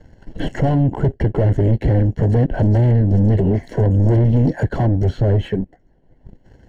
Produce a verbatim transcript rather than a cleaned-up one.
Strong cryptography can prevent a man in the middle from reading a conversation.